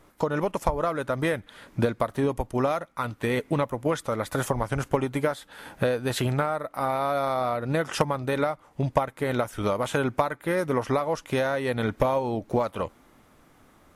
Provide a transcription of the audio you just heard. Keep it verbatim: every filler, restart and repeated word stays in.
con el voto favorable también del Partido Popular ante una propuesta de las tres formaciones políticas, eh, designar a Nelson Mandela un parque en la ciudad. Va a ser el Parque de los Lagos que hay en el Pau cuatro.